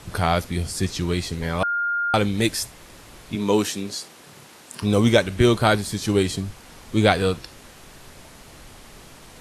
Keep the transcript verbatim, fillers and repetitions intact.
Cosby situation, man. A lot, a lot of mixed emotions. You know, we got the Bill Cosby situation. We got the